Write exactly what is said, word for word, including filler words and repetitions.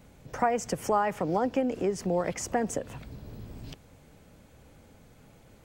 Price to fly from Lunken is more expensive.